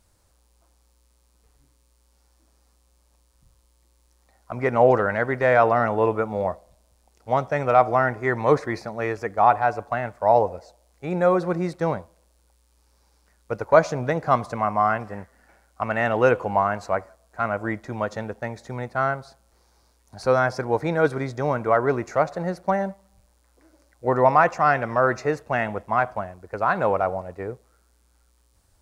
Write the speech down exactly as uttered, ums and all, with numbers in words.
I'm getting older, and every day I learn a little bit more. One thing that I've learned here most recently is that God has a plan for all of us. He knows what He's doing. But the question then comes to my mind, and I'm an analytical mind, so I kind of read too much into things too many times. So then I said, well, if He knows what He's doing, do I really trust in His plan? Or do am I trying to merge His plan with my plan? Because I know what I want to do.